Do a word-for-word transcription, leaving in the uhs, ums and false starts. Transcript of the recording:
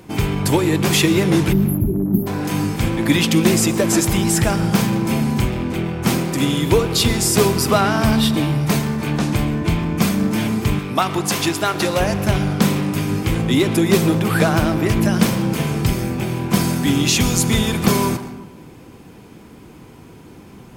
Tvoje duše je mi blízko, když tu nejsi, tak se stýská. Tví oči jsou zvláštní, mám pocit, že znám tě léta. Je to jednoduchá věta, píšu sbírku